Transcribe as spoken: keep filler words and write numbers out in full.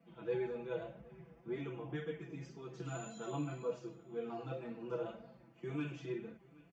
అదేవిధంగా వీళ్ళు మభ్యపెట్టి తీసుకువచ్చిన దళం మెంబర్స్ వీళ్ళందరినీ ముందర హ్యూమన్ షీల్డ్